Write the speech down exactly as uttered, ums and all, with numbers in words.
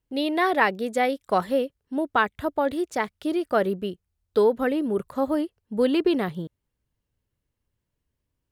ନୀନା ରାଗିଯାଇ କହେ, ମୁଁ ପାଠ ପଢ଼ି ଚାକିରି କରିବି, ତୋ ଭଳି ମୂର୍ଖ ହୋଇ ବୁଲିବି ନାହିଁ ।